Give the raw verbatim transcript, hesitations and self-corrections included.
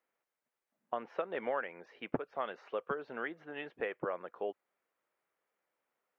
On Sunday mornings, he puts on his slippers and reads the newspaper on the cold